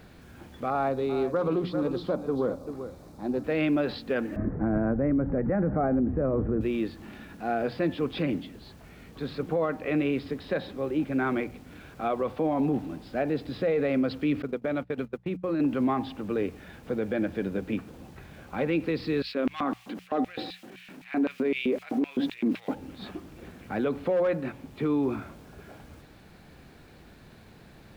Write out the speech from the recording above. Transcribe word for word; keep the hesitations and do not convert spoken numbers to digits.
by the revolution that has swept the world, and that they must, um, uh, they must identify themselves with these uh, essential changes to support any successful economic uh, reform movements. That is to say, they must be for the benefit of the people and demonstrably for the benefit of the people. I think this is uh, marked progress and of the utmost importance. I look forward to